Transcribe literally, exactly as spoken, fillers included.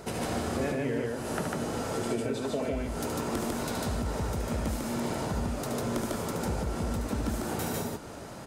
and here, between this point